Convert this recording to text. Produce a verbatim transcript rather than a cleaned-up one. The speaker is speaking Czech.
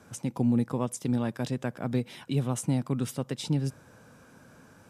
vlastně komunikovat s těmi lékaři tak, aby je vlastně jako dostatečně vz...